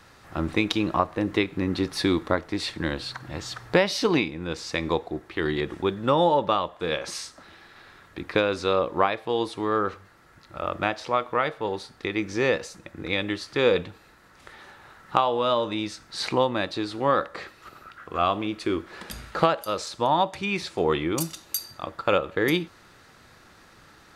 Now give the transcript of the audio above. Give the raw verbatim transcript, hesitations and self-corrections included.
I'm thinking authentic ninjutsu practitioners, especially in the Sengoku period, would know about this. Because uh, rifles were, uh, matchlock rifles did exist, and they understood how well these slow matches work. Allow me to cut a small piece for you. I'll cut a very